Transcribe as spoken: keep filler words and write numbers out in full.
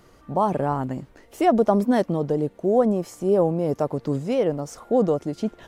Бараны. Все об этом знают, но далеко не все умеют так вот уверенно, сходу отличить